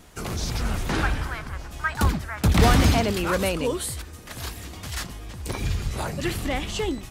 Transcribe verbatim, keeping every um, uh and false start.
One enemy remaining. Refreshing.